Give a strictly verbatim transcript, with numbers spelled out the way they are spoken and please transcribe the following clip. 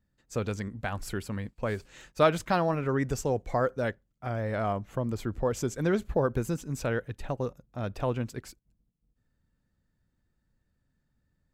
so it doesn't bounce through so many plays. So I just kind of wanted to read this little part that I uh, from this report. It says, in the report, Business Insider Intelli uh, Intelligence ex